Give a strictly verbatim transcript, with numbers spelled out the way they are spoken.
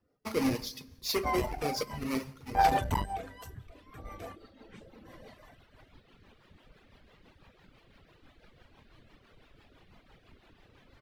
Alchemist, simply because I'm an alchemist.